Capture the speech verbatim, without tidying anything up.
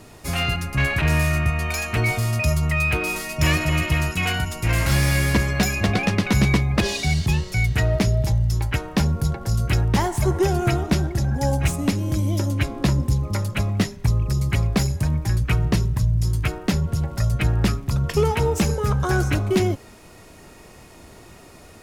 Close my eyes again.